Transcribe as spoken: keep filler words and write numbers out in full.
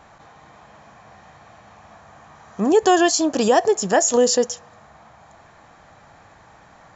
мне тоже очень приятно тебя слышать